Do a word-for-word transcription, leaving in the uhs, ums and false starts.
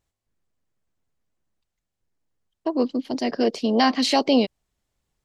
大部分放在客厅，那它需要电源。